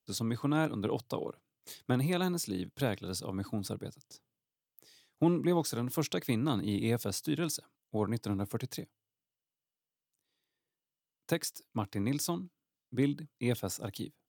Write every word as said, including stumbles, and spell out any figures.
som missionär under åtta år. Men hela hennes liv präglades av missionsarbetet. Hon blev också den första kvinnan i E F S styrelse år nittonhundrafyrtiotre. Text Martin Nilsson. Bild E F S arkiv.